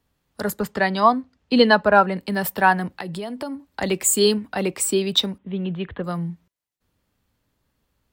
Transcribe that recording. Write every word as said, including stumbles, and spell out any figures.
распространен или направлен иностранным агентом Алексеем Алексеевичем Венедиктовым.